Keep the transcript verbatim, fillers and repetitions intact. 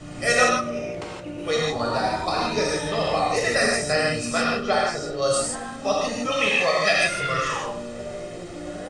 And um, wait for that. But you guys know about in the nineteen nineties, Michael Jackson was fucking filming for a Pepsi commercial.